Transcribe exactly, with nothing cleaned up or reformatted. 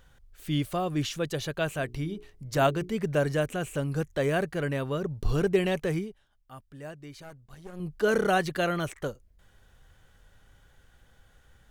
FIFA विश्वचषकासाठी जागतिक दर्जाचा संघ तयार करण्यावर भर देण्यातही आपल्या देशात भयंकर राजकारण असतं.